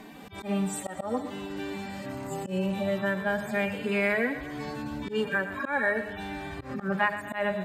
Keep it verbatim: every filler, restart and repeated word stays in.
Staying settled. See, here's our bus right here. Leave our card on the back side of the